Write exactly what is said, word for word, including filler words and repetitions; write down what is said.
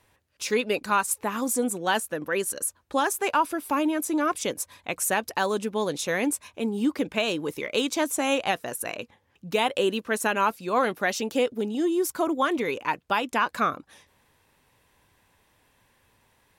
Treatment costs thousands less than braces. Plus, they offer financing options, accept eligible insurance, and you can pay with your H S A F S A. Get eighty percent off your impression kit when you use code WONDERY at Byte dot com.